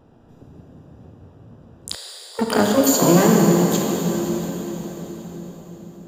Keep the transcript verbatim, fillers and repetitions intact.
покажи в сериале вечер